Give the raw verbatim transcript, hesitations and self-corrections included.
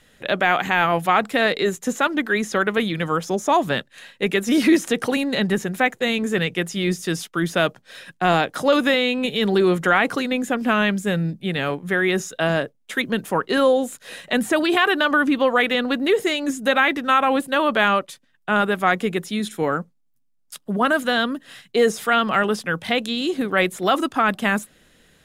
about how vodka is to some degree sort of a universal solvent. It gets used to clean and disinfect things, and it gets used to spruce up uh, clothing in lieu of dry cleaning sometimes, and, you know, various uh, treatment for ills. And so we had a number of people write in with new things that I did not always know about uh, that vodka gets used for. One of them is from our listener, Peggy, who writes, "Love the podcast.